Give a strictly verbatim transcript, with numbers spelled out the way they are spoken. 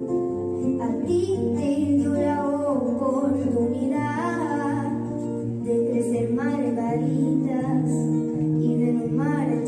A ti te dio la oportunidad de crecer margaritas y de no marchar.